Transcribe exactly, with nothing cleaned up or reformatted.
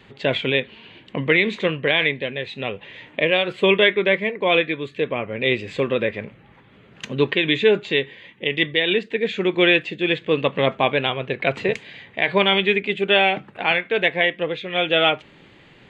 হচ্ছে আসলে brimstone brand international. এটার সোলটা একটু দেখেন, কোয়ালিটি বুঝতে পারবেন। এই যে সোলটা দেখেন। দুঃখের বিষয় হচ্ছে এটি বিয়াল্লিশ থেকে শুরু করে ছেচল্লিশ পর্যন্ত আপনারা পাবেন আমাদের কাছে। এখন আমি যদি কিছুটা আরেকটা দেখাই, প্রফেশনাল যারা